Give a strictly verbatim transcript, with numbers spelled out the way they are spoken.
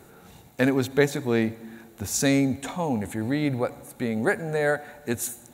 And it was basically the same tone. If you read what's being written there, it's